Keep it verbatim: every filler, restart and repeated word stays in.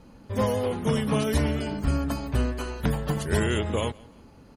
vui mấy